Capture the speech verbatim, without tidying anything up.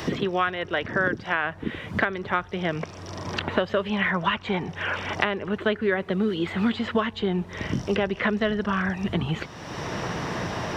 He wanted like her to come and talk to him. So Sophie and I are watching, and it looks like we were at the movies, and we're just watching, and Gabby comes out of the barn, and he's